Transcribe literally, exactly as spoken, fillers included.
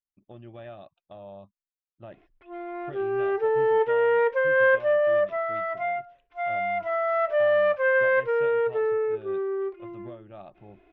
on your way up are like pretty nuts. Like people die, like, people die doing it frequently. Um, and like there's certain parts of the of the road up, or